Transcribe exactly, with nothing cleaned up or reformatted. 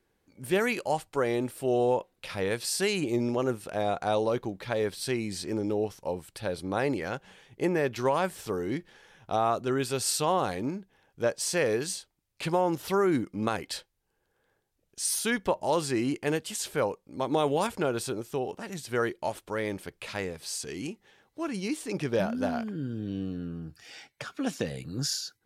very off-brand for K F C. In one of our, our local K F Cs in the north of Tasmania, in their drive-through, uh, there is a sign that says, "Come on through, mate." Super Aussie, and it just felt... My, my wife noticed it and thought, that is very off-brand for K F C. What do you think about that? Mm, couple of things.